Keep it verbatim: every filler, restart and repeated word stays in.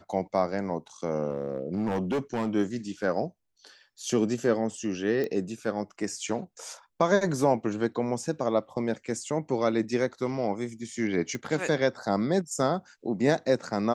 comparer notre, euh, nos deux points de vue différents sur différents sujets et différentes questions. Par exemple, je vais commencer par la première question pour aller directement au vif du sujet. Tu Ouais. préfères être un médecin ou bien être un